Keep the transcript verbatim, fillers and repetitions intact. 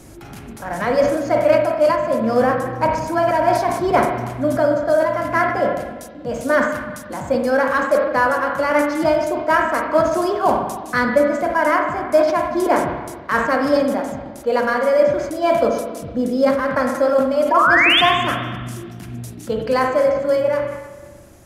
Para nadie es un secreto que la señora, la ex suegra de Shakira, nunca gustó de la cantante. Es más, la señora aceptaba a Clara Chía en su casa con su hijo antes de separarse de Shakira, a sabiendas que la madre de sus nietos vivía a tan solo metros de su casa. ¿Qué clase de suegra